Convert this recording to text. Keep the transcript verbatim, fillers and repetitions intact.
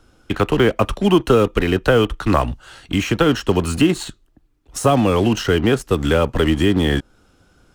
и которые откуда-то прилетают к нам и считают, что вот здесь самое лучшее место для проведения